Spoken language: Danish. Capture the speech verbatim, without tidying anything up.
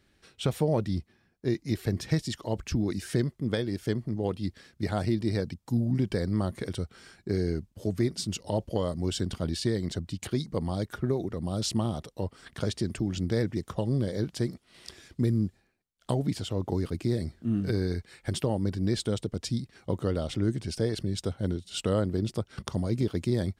Så får de øh, et fantastisk optur i femten, valget i femten, hvor de, vi har hele det her, det gule Danmark, altså øh, provinsens oprør mod centraliseringen, som de griber meget klogt og meget smart, og Kristian Thulesen Dahl bliver kongen af alting. Men afviser så at gå i regering. Mm. Øh, han står med det næststørste parti og gør Lars Løkke til statsminister. Han er større end Venstre, kommer ikke i regering.